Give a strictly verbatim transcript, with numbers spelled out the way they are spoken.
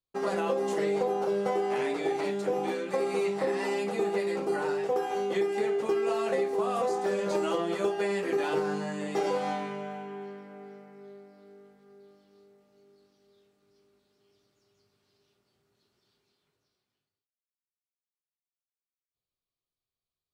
Went up the tree, hang your head to Billy, hang your head and cry. You can't pull on a Foster's and all your band to die.